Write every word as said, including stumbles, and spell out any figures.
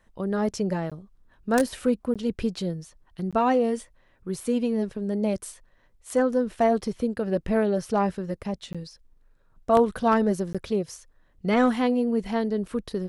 or nightingale, most frequently pigeons, and buyers, receiving them from the nets, seldom fail to think of the perilous life of the catchers. Bold climbers of the cliffs, now hanging with hand and foot to the